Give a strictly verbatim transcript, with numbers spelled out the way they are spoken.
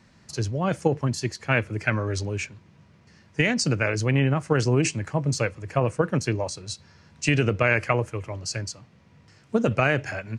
is why four point six K for the camera resolution? The answer to that is we need enough resolution to compensate for the colour frequency losses due to the Bayer colour filter on the sensor. With a Bayer pattern,